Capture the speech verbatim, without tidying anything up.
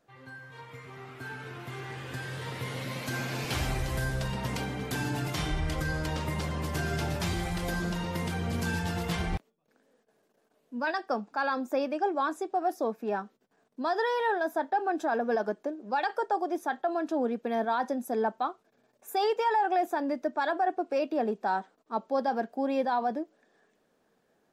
வணக்கம். கலாம் செய்திகள் வாசிப்பவர் சோஃபியா. மதுரையில் உள்ள சட்டமன்ற அலுவலகத்தில் வடக்கு தொகுதி சட்டமன்ற உறுப்பினர் ராஜன் செல்லப்பா செய்தியாளர்களை சந்தித்து பரபரப்பு பேட்டி அளித்தார். அப்போது அவர் கூறியதாவது: